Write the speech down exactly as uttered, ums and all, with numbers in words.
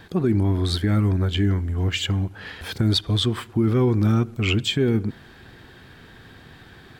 podejmował z wiarą, nadzieją, miłością. W ten sposób wpływał na życie.